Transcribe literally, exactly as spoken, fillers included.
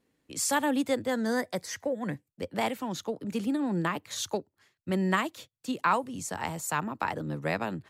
Så er der jo lige den der med, at skoene, hvad er det for nogle sko? Jamen, det ligner nogle Nike-sko. Men Nike, de afviser at have samarbejdet med rapperen